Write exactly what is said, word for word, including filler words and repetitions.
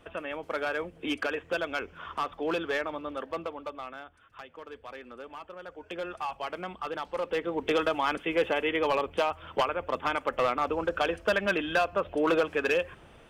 നിയമപ്രകാരവും ഈ കളിസ്ഥലങ്ങൾ ആ സ്കൂളിൽ വേണമെന്ന് നിർബന്ധമുണ്ടെന്നാണ് ഹൈക്കോടതി പറയുന്നത്. മാത്രമല്ല കുട്ടികൾ ആ പഠനം അതിനപ്പുറത്തേക്ക് കുട്ടികളുടെ മാനസിക ശാരീരിക വളർച്ച വളരെ പ്രധാനപ്പെട്ടതാണ്. അതുകൊണ്ട് കളിസ്ഥലങ്ങൾ ഇല്ലാത്ത സ്കൂളുകൾക്കെതിരെ